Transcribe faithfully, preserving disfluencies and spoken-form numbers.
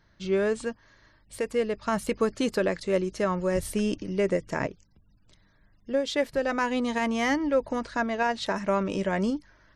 religieuse. C'étaient les principaux titres de l'actualité. En voici les détails. Le chef de la marine iranienne, le contre-amiral Shahram Irani,